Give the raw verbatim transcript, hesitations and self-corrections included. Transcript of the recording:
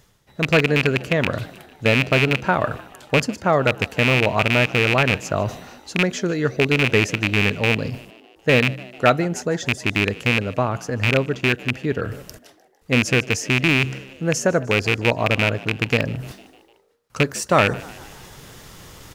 and plug it into the camera. Then plug in the power. Once it's powered up, the camera will automatically align itself, so make sure that you're holding the base of the unit only. Then, grab the installation C D that came in the box and head over to your computer. Insert the C D, and the setup wizard will automatically begin. Click Start,